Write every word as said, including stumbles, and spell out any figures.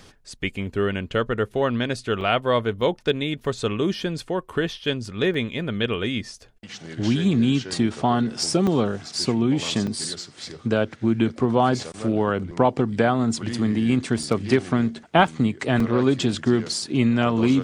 Speaking through an interpreter, Foreign Minister Lavrov evoked the need for solutions for Christians living in the Middle East. We need to find similar solutions that would provide for a proper balance between the interests of different ethnic and religious groups in uh, living